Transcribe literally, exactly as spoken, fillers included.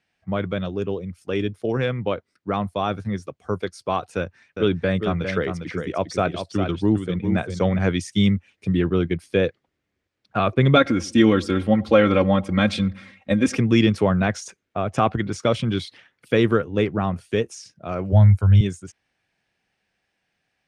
might have been a little inflated for him, but round five, I think, is the perfect spot to really bank really on the bank trades on the because trades, the upside is through the roof, through the and roof in that zone-heavy scheme can be a really good fit. Uh, thinking back to the Steelers, there's one player that I wanted to mention, and this can lead into our next uh, topic of discussion, just favorite late-round fits. Uh, one for me is the